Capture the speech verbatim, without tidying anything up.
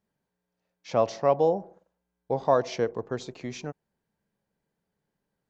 Shall trouble or hardship or persecution